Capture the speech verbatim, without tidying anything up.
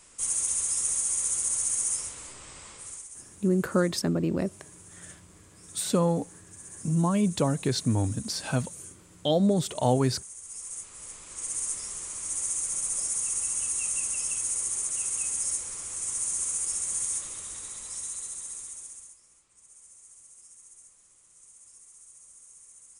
you encourage somebody with? So my darkest moments have almost always